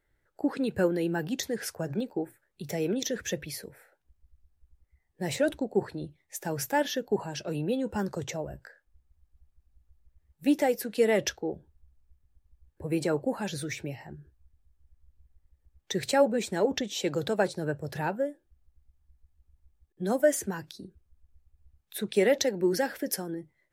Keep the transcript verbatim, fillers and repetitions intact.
Kuchni pełnej magicznych składników i tajemniczych przepisów. Na środku kuchni stał starszy kucharz o imieniu pan Kociołek. — Witaj, cukiereczku! — powiedział kucharz z uśmiechem. — Czy chciałbyś nauczyć się gotować nowe potrawy? Nowe smaki. Cukiereczek był zachwycony,